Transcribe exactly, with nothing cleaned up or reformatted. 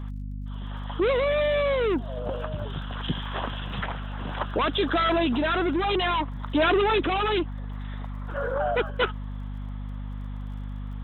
Woo-hoo! Watch it, Carly. Get out of his way now. Get out of the way, Carly.